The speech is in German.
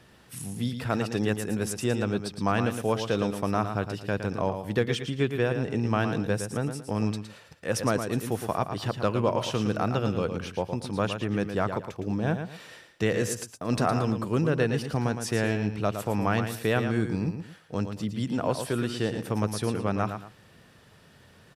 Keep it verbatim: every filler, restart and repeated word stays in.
wie kann ich denn jetzt investieren, damit meine Vorstellungen von Nachhaltigkeit dann auch wiedergespiegelt werden in meinen Investments. Und erstmal als Info vorab, ich habe darüber auch schon mit anderen Leuten gesprochen, zum Beispiel mit Jakob Thomer. Der ist unter anderem Gründer der nicht kommerziellen Plattform Mein Vermögen und die bieten ausführliche Informationen über Nachhaltigkeit